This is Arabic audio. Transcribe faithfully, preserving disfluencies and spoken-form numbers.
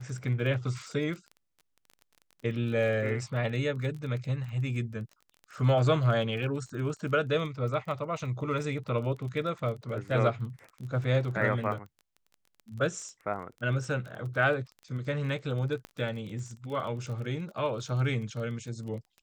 في اسكندريه في الصيف. مم. الاسماعيليه بجد مكان هادي جدا في معظمها يعني، غير وسط وسط البلد دايما بتبقى زحمه طبعا عشان كله نازل يجيب طلبات وكده، فبتبقى فيها بالظبط. زحمه وكافيهات وكلام ايوه من ده. فاهمك. بس فاهمك. انا مثلا كنت قاعد في مكان هناك لمده يعني اسبوع او شهرين، اه شهرين شهرين مش اسبوع.